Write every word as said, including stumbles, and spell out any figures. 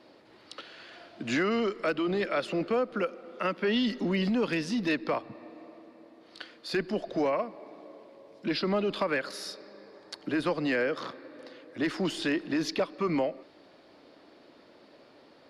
Dieu a donné à son peuple un pays où il ne résidait pas. C'est pourquoi les chemins de traverse, les ornières, les fossés, les escarpements